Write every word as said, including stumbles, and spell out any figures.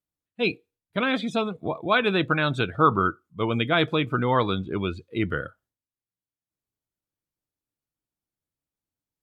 Hey, can I ask you something? Why do they pronounce it Herbert, but when the guy played for New Orleans, it was Hebert?